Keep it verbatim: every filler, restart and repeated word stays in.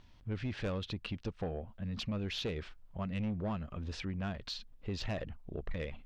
But if he fails to keep the foal and its mother safe on any one of the three nights, his head will pay.